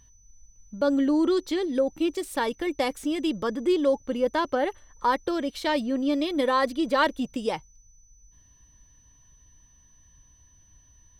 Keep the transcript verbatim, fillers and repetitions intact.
बंगलुरु च लोकें च साइकल टैक्सियें दी बधदी लोकप्रियता पर आटो रिक्शा यूनियनें नराजगी जाह्‌र कीती ऐ।